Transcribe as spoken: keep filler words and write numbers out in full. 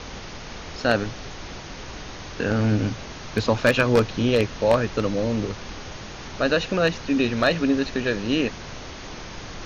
sabe? Então, o pessoal fecha a rua aqui, aí corre todo mundo. Mas acho que uma das trilhas mais bonitas que eu já vi